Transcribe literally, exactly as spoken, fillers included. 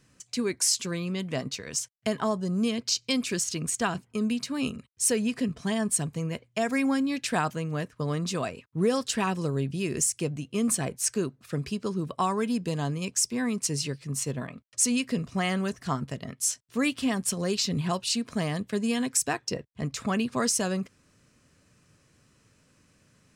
to extreme adventures and all the niche, interesting stuff in between. So you can plan something that everyone you're traveling with will enjoy. Real traveler reviews give the inside scoop from people who've already been on the experiences you're considering. So you can plan with confidence. Free cancellation helps you plan for the unexpected. And twenty-four seven